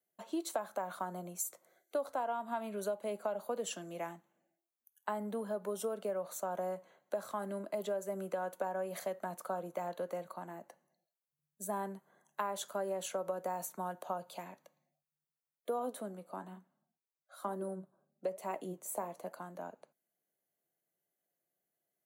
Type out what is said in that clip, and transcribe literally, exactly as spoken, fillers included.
هیچ وقت در خانه نیست. دخترام همین روزا پی کار خودشون میرن. اندوه بزرگ رخساره به خانم اجازه میداد برای خدمتکاری درد و دل کند. زن اشکهایش را با دستمال پاک کرد. دعاتون میکنم. خانم به تایید سر تکان داد.